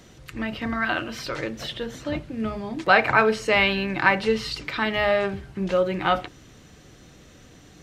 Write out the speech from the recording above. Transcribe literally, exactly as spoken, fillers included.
My camera ran out of storage, just like normal. Like I was saying, I just kind of am building up